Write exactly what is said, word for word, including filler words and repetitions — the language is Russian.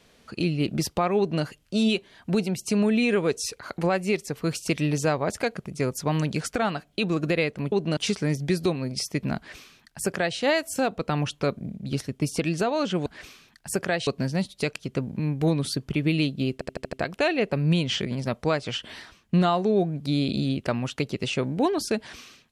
или беспородных, и будем стимулировать владельцев их стерилизовать, как это делается во многих странах, и благодаря этому численность бездомных действительно сокращается, потому что если ты стерилизовал животное, сокращается, значит, у тебя какие-то бонусы, привилегии и так далее, там меньше, не знаю, платишь налоги и там, может, какие-то еще бонусы.